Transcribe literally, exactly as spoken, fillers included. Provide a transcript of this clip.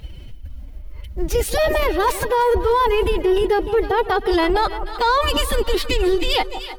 जिसले मैं रस गाल बुआने दी डली दा बड़ा टक लैना तां मिगी संतुष्टि मिलदी है।